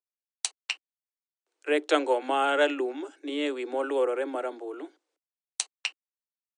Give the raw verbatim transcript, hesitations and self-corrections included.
Rectangle ma ralum ni e wi moluorore ma rambulu.